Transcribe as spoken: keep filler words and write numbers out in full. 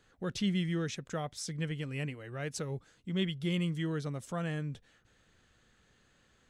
where T V viewership drops significantly anyway, right? So you may be gaining viewers on the front end.